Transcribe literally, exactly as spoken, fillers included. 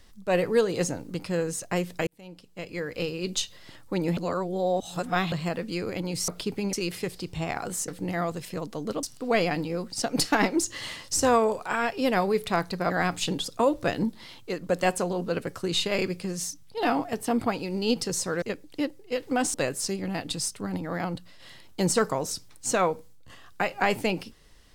But it really isn't, because I, I think at your age, when you are a wolf ahead of you and you keeping see fifty paths of narrow the field a little way on you sometimes. So, uh, you know, we've talked about your options open, it, but that's a little bit of a cliche because, you know, at some point you need to sort of, it, it, it must be so you're not just running around in circles. So I, I think